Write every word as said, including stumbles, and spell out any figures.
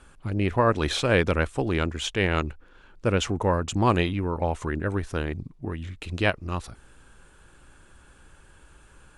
I need hardly say that I fully understand that as regards money, you are offering everything where you can get nothing.